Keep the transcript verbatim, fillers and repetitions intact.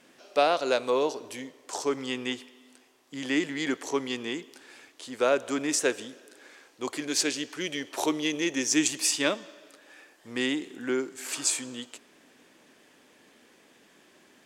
par la mort du premier-né. Il est, lui, le premier-né qui va donner sa vie. Donc il ne s'agit plus du premier-né des Égyptiens, mais le Fils unique.